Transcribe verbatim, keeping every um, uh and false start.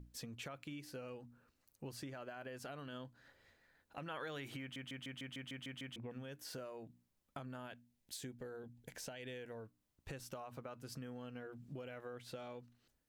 facing Chucky, so we'll see how that is. I don't know. I'm not really huge, huge, huge, huge, huge, huge, huge, huge, huge with, so I'm not super excited or pissed off about this new one or whatever. So